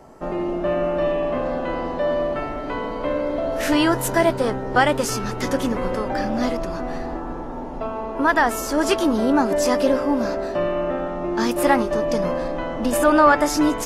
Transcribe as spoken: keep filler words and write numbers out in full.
不意をつかれてバレてしまった時のことを考えると、まだ正直に今打ち明ける方があいつらにとっての理想の私に